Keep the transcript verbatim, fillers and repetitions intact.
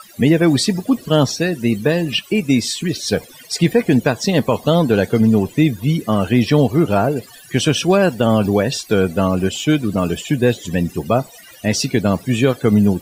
mais il y avait aussi beaucoup de Français, des Belges et des Suisses, ce qui fait qu'une partie importante de la communauté vit en région rurale, que ce soit dans l'ouest, dans le sud ou dans le sud-est du Manitoba, ainsi que dans plusieurs communautés